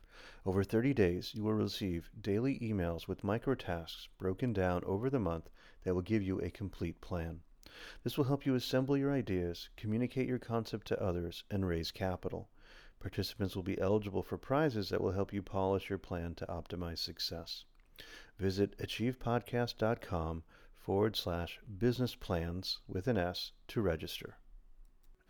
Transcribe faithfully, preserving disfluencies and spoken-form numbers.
Over thirty days, you will receive daily emails with micro-tasks broken down over the month that will give you a complete plan. This will help you assemble your ideas, communicate your concept to others, and raise capital. Participants will be eligible for prizes that will help you polish your plan to optimize success. Visit achievepodcast.com forward slash business plans with an S to register.